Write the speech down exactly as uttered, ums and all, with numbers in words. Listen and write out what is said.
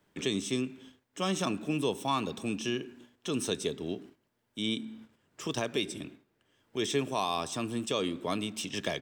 振兴专项工作方案的通知政策解读。一、出台背景：为深化乡村教育管理体制改革，